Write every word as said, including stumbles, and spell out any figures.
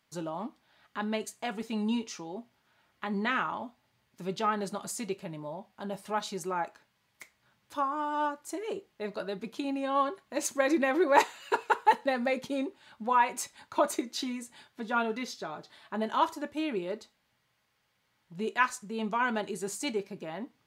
along and makes everything neutral, and now the vagina's not acidic anymore and the thrush is like, party. They've got their bikini on, they're spreading everywhere. They're making white cottage cheese vaginal discharge. And then after the period, the, the environment is acidic again,